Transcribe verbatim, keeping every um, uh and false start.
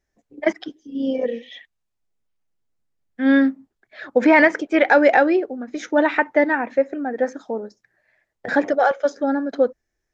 ناس كتير. امم. وفيها ناس كتير قوي قوي، ومفيش ولا حد انا عارفاه في المدرسة خالص. دخلت بقى الفصل وانا متوترة.